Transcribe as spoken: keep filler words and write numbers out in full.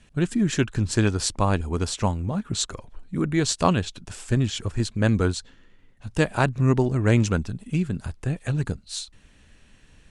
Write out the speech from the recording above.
But if you should consider the spider with a strong microscope, you would be astonished at the finish of his members, at their admirable arrangement, and even at their elegance.